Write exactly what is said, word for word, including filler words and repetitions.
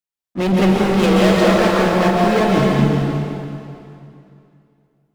mentre il corriere gioca con la Q.